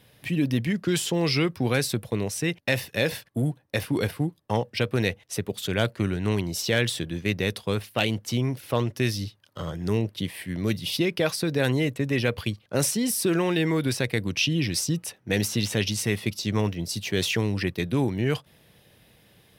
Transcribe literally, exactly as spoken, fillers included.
puis le début que son jeu pourrait se prononcer F F ou F U F U en japonais. C'est pour cela que le nom initial se devait d'être Fighting Fantasy, un nom qui fut modifié car ce dernier était déjà pris. Ainsi, selon les mots de Sakaguchi, je cite, « Même s'il s'agissait effectivement d'une situation où j'étais dos au mur,